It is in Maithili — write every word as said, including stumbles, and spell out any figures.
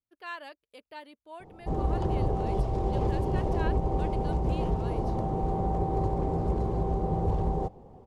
सरकारक एकटा रिपोर्टमे कहल गेल अछि जे भ्रष्टाचार बड्ड गम्भीर अछि।